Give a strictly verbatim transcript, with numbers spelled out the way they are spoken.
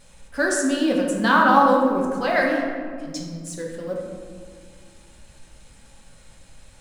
Curse me if it's not all over with Clary, continued Sir Philip.